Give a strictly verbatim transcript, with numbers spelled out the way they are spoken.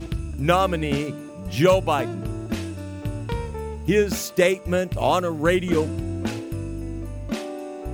nominee, Joe Biden. His statement on a radio